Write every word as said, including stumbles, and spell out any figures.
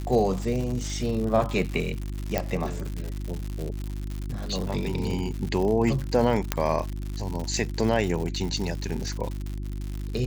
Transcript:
構全身分けてやってます。なちなみので、に、どういったなんか、そのセット内容を一日にやってるんですか？え